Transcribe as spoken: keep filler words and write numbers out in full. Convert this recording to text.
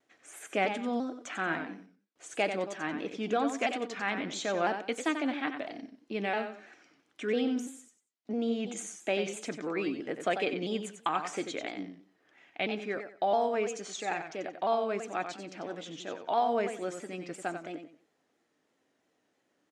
Schedule time. Schedule time. If you don't schedule time and show up, it's not going to happen. You know, dreams need space to breathe. It's like it needs oxygen. And if you're always distracted, always watching a television show, always listening to something,